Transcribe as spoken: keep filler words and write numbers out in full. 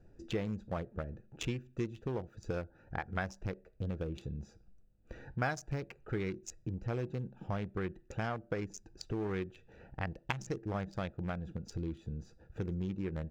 James Whitebread, Chief Digital Officer at Mastech Innovations. Mastech creates intelligent hybrid cloud-based storage and asset lifecycle management solutions for the media and